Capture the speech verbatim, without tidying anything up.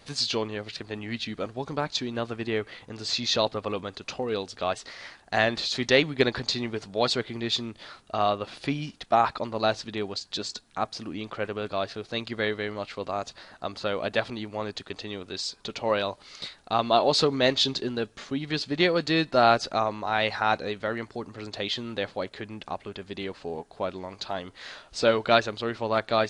This is John here for Skipton YouTube, and welcome back to another video in the C Sharp development tutorials, guys. And today we're going to continue with voice recognition. Uh, the feedback on the last video was just absolutely incredible, guys, so thank you very very much for that. Um, so I definitely wanted to continue with this tutorial. Um, I also mentioned in the previous video I did that um, I had a very important presentation, therefore I couldn't upload a video for quite a long time. So guys, I'm sorry for that, guys.